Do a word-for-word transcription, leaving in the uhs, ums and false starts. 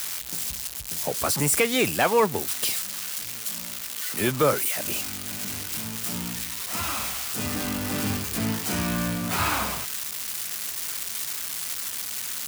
Hoppas ni ska gilla vår bok. Nu börjar vi.